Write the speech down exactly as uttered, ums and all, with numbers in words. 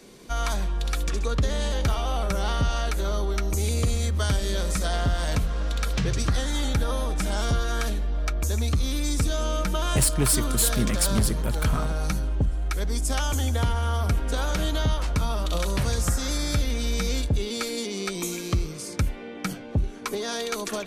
You go there, alright, girl, with me by your side. Baby, ain't no time. Let me ease your mind. Exclusive to spin x music dot com. Baby, tell me now, tell me now, uh, overseas. Me and you for